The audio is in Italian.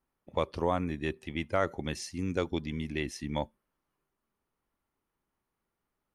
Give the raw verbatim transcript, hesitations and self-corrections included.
Quattro anni di attività come sindaco di Millesimo.